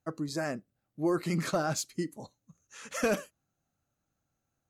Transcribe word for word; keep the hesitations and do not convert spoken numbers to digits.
represent working class people.